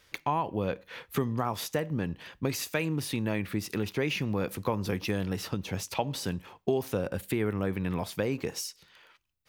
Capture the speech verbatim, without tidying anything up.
artwork from Ralph Steadman, most famously known for his illustration work for gonzo journalist Hunter S. Thompson, author of Fear and Loathing in Las Vegas.